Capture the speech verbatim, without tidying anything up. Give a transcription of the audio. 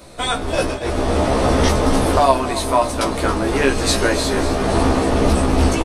Oh, well, he's far too on camera. You're a disgrace, you.